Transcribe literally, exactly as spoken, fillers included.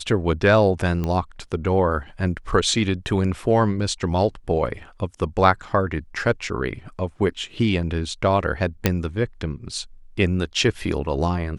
Mister Waddell then locked the door and proceeded to inform Mister Maltboy of the black-hearted treachery of which he and his daughter had been the victims in the Chiffield alliance.